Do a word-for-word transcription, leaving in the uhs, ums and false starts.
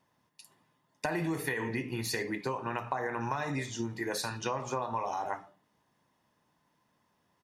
Tali due feudi, in seguito, non appaiono mai disgiunti da San Giorgio alla Molara.